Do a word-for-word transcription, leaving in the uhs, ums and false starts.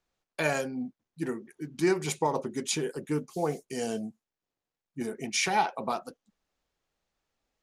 And, you know, Div just brought up a good, a good point in, you know, in chat about the